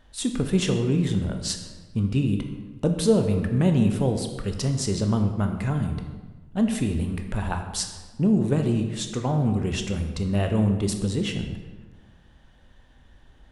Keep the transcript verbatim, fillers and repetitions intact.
Superficial reasoners, indeed, observing many false pretenses among mankind, and feeling, perhaps, no very strong restraint in their own disposition,